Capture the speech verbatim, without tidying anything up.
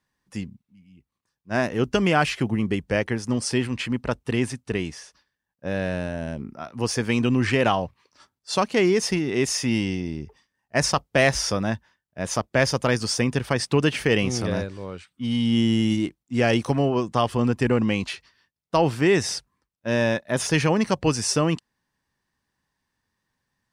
E, né? Eu também acho que o Green Bay Packers não seja um time para treze a três. É, você vendo no geral. Só que aí esse, esse, essa peça, né? Essa peça atrás do center faz toda a diferença, hum, né? É, lógico. E, e aí, como eu tava falando anteriormente, talvez é, essa seja a única posição em que